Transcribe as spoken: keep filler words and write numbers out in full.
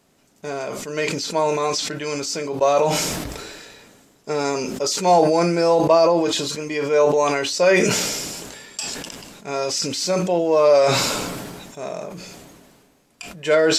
uh, for making small amounts for doing a single bottle. Um, a small one mil bottle, which is going to be available on our site. Uh, some simple uh, uh, jars